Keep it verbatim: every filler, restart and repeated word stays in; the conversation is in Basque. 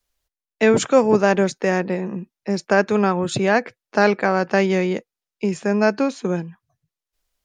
Eusko Gudarostearen Estatu Nagusiak talka batailoi izendatu zuen.